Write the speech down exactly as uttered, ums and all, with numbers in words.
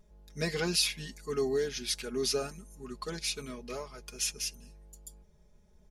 Maigret suit Holloway jusqu'à Lausanne où le collectionneur d'art est assassiné.